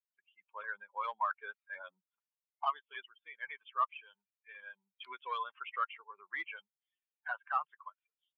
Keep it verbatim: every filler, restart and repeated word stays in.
a key player in the oil market. And obviously, as we're seeing, any disruption in to its oil infrastructure or the region has consequences.